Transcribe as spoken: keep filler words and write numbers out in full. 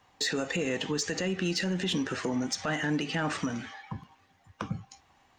Who appeared was the debut television performance by Andy Kaufman.